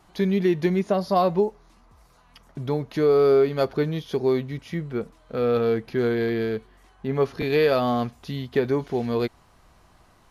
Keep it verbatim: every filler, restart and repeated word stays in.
tenu les deux mille cinq cents abos. Donc euh, il m'a prévenu sur euh, YouTube euh, que euh, il m'offrirait un petit cadeau pour me récompenser.